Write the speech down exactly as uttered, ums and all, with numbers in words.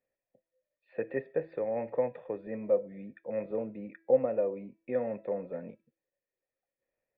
Cette espèce se rencontre au Zimbabwe, en Zambie, au Malawi et en Tanzanie.